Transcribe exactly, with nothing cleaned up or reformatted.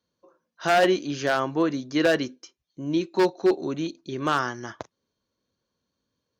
hari ijambo rigira riti ni koko uri Imana